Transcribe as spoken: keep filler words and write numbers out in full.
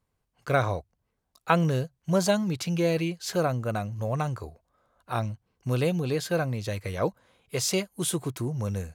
ग्राहक: "आंनो मोजां मिथिंगायारि सोरां गोनां न' नांगौ, आं मोले-मोले सोरांनि जायगायाव एसे उसुखुथु मोनो।"